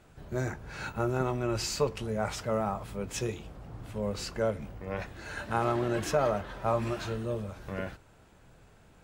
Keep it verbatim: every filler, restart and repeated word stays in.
Yeah, and then I'm going to subtly ask her out for a tea, for a scone. Yeah. And I'm going to tell her how much I love her. Yeah.